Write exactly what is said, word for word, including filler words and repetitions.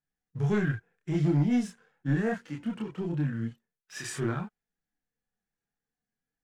brûle et ionise l'air qui est tout autour de lui. C'est cela